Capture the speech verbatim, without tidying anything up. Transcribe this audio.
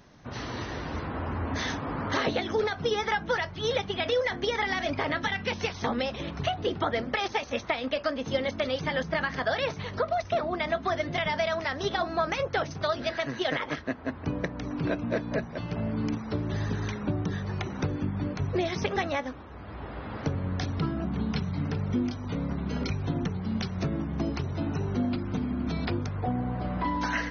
¿Hay alguna piedra por aquí? Le tiraré una piedra a la ventana para que se asome. ¿Qué tipo de empresa es esta? ¿En qué condiciones tenéis a los trabajadores? ¿Cómo es que una no puede entrar a ver a una amiga un momento? Estoy decepcionada. Me has engañado.